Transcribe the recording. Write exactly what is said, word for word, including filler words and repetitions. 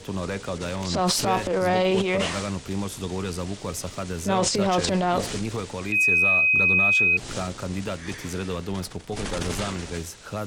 Rekao da je on so sve zbog potpora Draganu Primorcu dogovorio za Vukovar sa ha de zom, da će ispred njihove koalicije za gradonačelnika kandidat biti iz redova Domovinskog pokreta za zamjenika iz ha